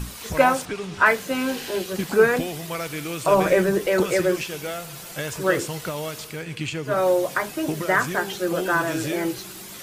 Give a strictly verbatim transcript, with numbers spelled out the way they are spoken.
Let's go. Icing, it was good. Oh, it was, it, it was great. So I think that's actually what got him in.